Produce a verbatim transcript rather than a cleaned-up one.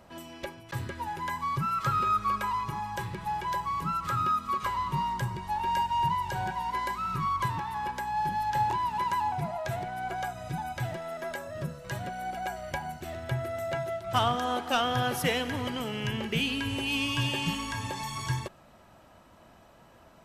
ఆకాశము నుండి